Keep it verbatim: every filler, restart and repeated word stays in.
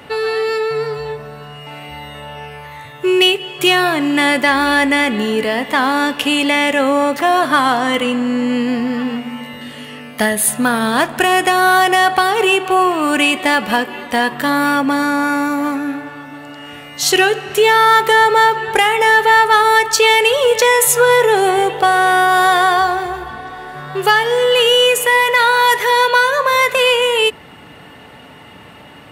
नित्यान्नदान निरताखिल रोगहारिन् तस्मात् प्रदान परिपूरित भक्तकामा श्रुत्यागम प्रणववाच्य निज स्वरूपा वल्ली